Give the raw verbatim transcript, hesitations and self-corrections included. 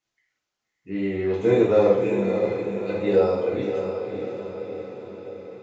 ¿Y usted está viendo al día revista?